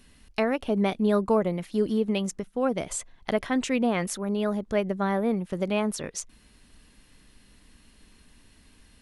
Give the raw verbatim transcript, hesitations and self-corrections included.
Eric had met Neil Gordon a few evenings before this, at a country dance where Neil had played the violin for the dancers.